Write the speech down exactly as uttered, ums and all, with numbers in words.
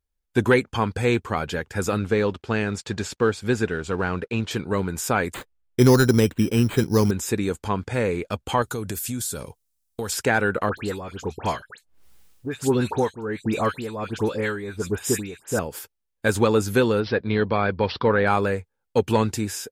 The Great Pompeii Project has unveiled plans to disperse visitors around ancient Roman sites in order to make the ancient Roman city of Pompeii a Parco Diffuso, or scattered archaeological park. This will incorporate the archaeological areas of the city itself, as well as villas at nearby Boscoreale, Oplontis,